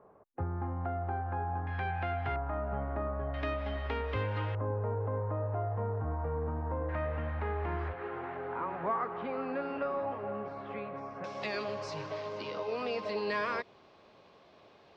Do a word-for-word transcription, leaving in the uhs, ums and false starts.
Walking alone, the streets are empty. The only thing I